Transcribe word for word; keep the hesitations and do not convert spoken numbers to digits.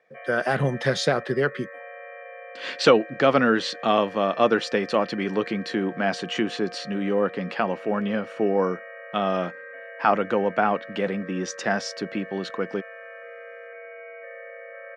uh, at-home tests out to their people. So governors of uh, other states ought to be looking to Massachusetts, New York, and California for uh, how to go about getting these tests to people as quickly.